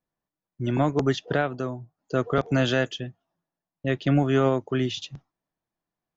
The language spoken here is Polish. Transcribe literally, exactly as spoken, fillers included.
"Nie mogą być prawdą te okropne rzeczy, jakie mówił o okuliście."